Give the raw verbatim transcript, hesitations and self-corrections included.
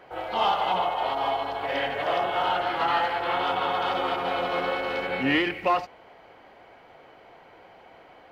Il passo